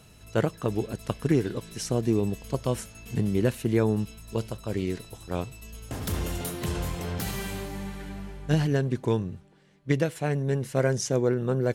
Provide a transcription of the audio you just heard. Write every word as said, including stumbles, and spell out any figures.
ترقبوا التقرير الاقتصادي ومقتطف من ملف اليوم وتقارير أخرى. أهلا بكم. بدفع من فرنسا والمملكة